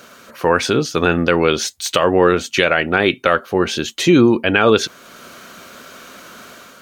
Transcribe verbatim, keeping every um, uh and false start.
Forces, and then there was Star Wars Jedi Knight Dark Forces two, and now this